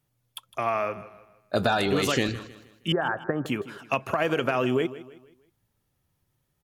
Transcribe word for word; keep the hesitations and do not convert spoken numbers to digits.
uh, evaluation. Like, yeah, thank you. A private evaluation.